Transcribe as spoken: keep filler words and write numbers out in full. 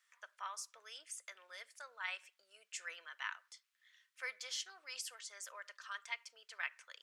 the false beliefs and live the life you dream about. For additional resources or to contact me directly,